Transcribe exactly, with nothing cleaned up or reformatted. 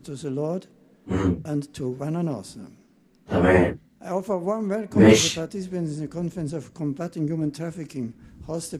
to the Lord mm. and to one another. Amen. I offer warm welcome Wish. to the participants in the Conference of Combating Human Trafficking, hosted